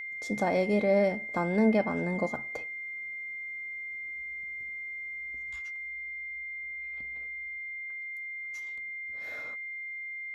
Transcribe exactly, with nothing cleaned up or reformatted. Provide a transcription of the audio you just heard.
진짜 아기를 낳는 게 맞는 것 같아.